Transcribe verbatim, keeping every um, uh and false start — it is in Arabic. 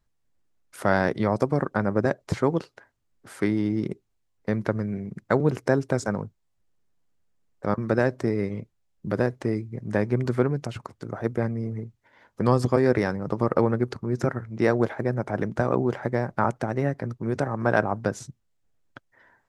فيعتبر أنا بدأت شغل في إمتى، من أول تالتة ثانوي. تمام. بدأت بدأت ده جيم ديفلوبمنت عشان كنت بحب يعني من وأنا صغير. يعني يعتبر أول ما جبت كمبيوتر دي أول حاجة أنا اتعلمتها، وأول حاجة قعدت عليها كان الكمبيوتر، عمال ألعب بس.